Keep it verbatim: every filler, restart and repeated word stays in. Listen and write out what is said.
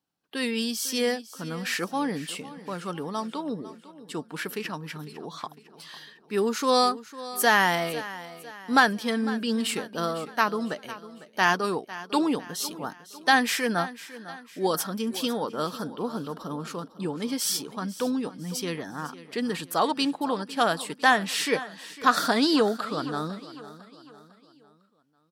对于一些可能拾荒人群或者说流浪动物就不是非常非常友好。比如说在漫天冰雪的大东北，大家都有冬泳的习惯，但是呢我曾经听我的很多很多朋友说，有那些喜欢冬泳那些人啊，真的是凿个冰窟窿的跳下去，但是他很有可能